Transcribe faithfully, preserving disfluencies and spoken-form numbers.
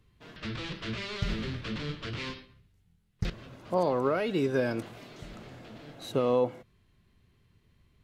Alrighty then. So